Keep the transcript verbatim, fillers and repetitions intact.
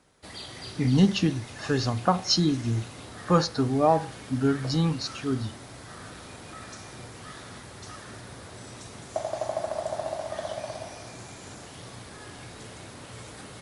Une étude faisant partie du Post-World Building Study.